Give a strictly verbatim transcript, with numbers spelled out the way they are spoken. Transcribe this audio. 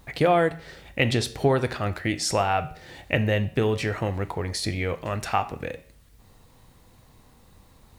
backyard and just pour the concrete slab and then build your home recording studio on top of it.